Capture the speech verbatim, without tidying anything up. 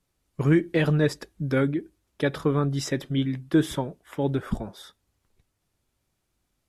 Rue Ernest Dogue, quatre-vingt-dix-sept mille deux cents Fort-de-France